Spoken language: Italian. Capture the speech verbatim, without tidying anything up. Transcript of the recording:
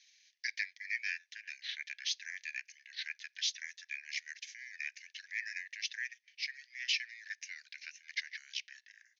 I tamponamenti, le uscite di strada dei conducenti distratti dallo smartphone e i controlli in autostrada sono ormai solo un ricordo che comincia già a sbiadire.